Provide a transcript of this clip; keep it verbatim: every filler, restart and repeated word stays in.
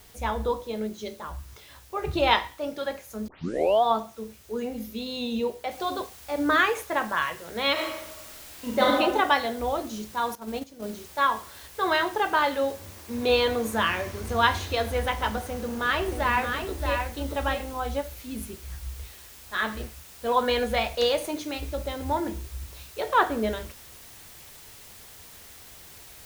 do que no digital. Porque tem toda a questão de foto, o envio, é todo, é mais trabalho, né? Então quem trabalha no digital, somente no digital, não é um trabalho menos árduo. Eu acho que às vezes acaba sendo mais árduo mais do que árduo quem trabalha em loja física, sabe? Pelo menos é esse sentimento que eu tenho no momento. E eu tô atendendo aqui